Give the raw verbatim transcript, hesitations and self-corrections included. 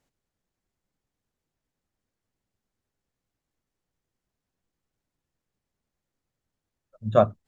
Chuẩn.